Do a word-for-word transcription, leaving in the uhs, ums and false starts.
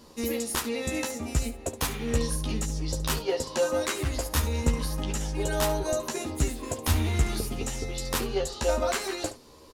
Risky, risky, risky, risky, yes, you're risky, risky. You know I go fifty fifty, risky, risky, yes, you're risky.